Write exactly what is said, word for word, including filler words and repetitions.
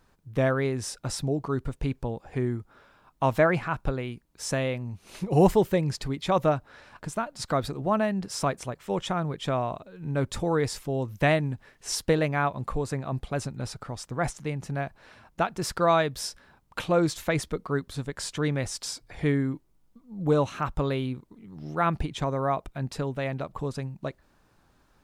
there is a small group of people who are very happily saying awful things to each other, because that describes at the one end sites like four chan, which are notorious for then spilling out and causing unpleasantness across the rest of the internet. That describes closed Facebook groups of extremists who will happily ramp each other up until they end up causing like